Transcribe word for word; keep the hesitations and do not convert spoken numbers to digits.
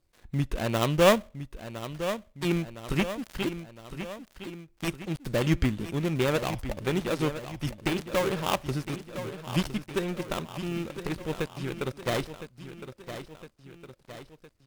miteinander, miteinander, im dritten Film, dritten Film geht es ums Value Building und den Mehrwertaufbau. Wenn ich also die Sales Story habe, das ist das Wichtigste im gesamten Sales Prozess, ich werde das gleich,